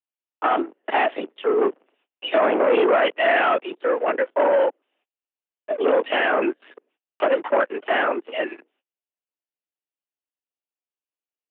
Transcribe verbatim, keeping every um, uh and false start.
I'm passing through Killingly right now. These are wonderful little towns, but important towns in